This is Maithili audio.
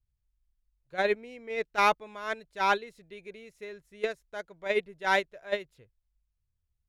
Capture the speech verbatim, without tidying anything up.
गर्मीमे तापमान चालीस डिग्री सेल्सियस तक बढ़ि जाइत अछि।